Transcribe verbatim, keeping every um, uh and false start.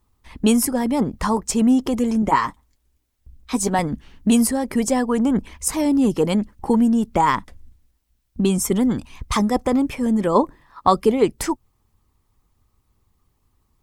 민수가 하면 더욱 재미있게 들린다. 하지만 민수와 교제하고 있는 서연이에게는 고민이 있다. 민수는 반갑다는 표현으로 어깨를 툭